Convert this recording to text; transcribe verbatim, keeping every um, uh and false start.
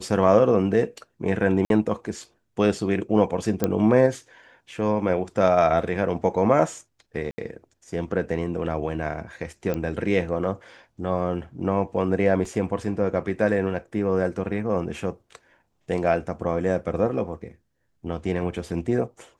conservador donde mis rendimientos que s- puede subir uno por ciento en un mes, yo me gusta arriesgar un poco más, eh, siempre teniendo una buena gestión del riesgo, ¿no? No, no pondría mi cien por ciento de capital en un activo de alto riesgo donde yo tenga alta probabilidad de perderlo porque no tiene mucho sentido.